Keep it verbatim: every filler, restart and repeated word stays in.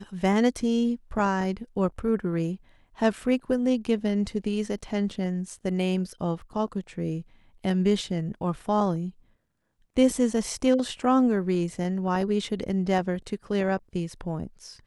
vanity, pride, or prudery have frequently given to these attentions the names of coquetry, ambition, or folly. This is a still stronger reason why we should endeavor to clear up these points.